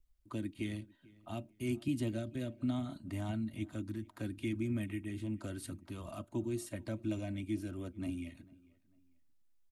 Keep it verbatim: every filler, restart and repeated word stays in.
करके आप एक ही जगह पे अपना ध्यान एकाग्रित करके भी मेडिटेशन कर सकते हो। आपको कोई सेटअप लगाने की ज़रूरत नहीं है।